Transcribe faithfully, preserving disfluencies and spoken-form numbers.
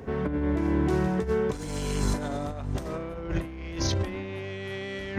The Holy Spirit